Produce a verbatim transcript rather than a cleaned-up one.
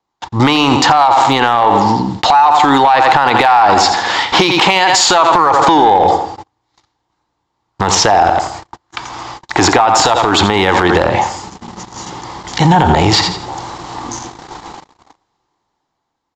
mean, tough, you know, plow through life kind of guys. He can't suffer a fool. That's sad. Because God suffers me every day. Isn't that amazing?